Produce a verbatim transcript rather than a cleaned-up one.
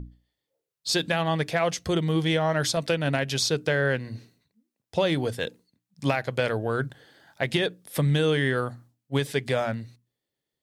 sit down on the couch, put a movie on or something, and I just sit there and play with it, lack of a better word. I get familiar with the gun.